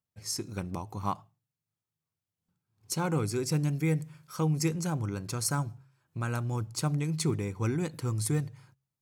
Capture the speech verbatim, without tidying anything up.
sự gắn bó của họ. Trao đổi giữa chân nhân viên không diễn ra một lần cho xong, mà là một trong những chủ đề huấn luyện thường xuyên